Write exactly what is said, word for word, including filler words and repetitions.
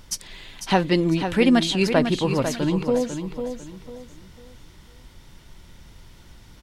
have been re- have pretty been, much used by people who have swimming pools.